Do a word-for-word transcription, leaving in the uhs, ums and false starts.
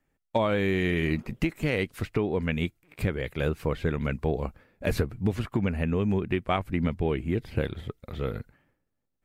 Og øh, det, det kan jeg ikke forstå, at man ikke kan være glad for, selvom man bor... Altså, hvorfor skulle man have noget imod det, bare fordi man bor i Hirtshals? Altså,